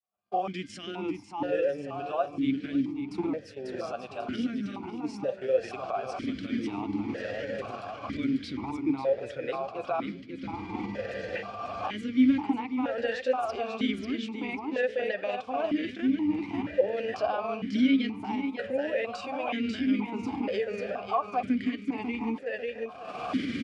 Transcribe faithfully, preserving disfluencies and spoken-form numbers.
Und die Zahlen, die Zahlen mit Leuten, die können Zugang zu sanitären Systemen ist dafür sichtbar als Milliarden. Und was genau unternehmt ihr da? Also Viva Con Agua unterstützt eben die Wunschprojekthilfe in der Welthungerhilfe. Und ähm, die jetzt als Crew in Tübingen, in Tübingen versuchen eben Aufmerksamkeit zu erregen.